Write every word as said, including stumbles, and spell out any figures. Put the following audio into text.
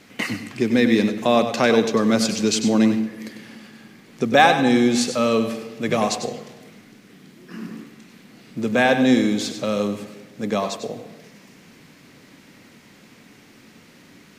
give maybe an odd title to our message this morning: The Bad News of the Gospel. The Bad News of the Gospel.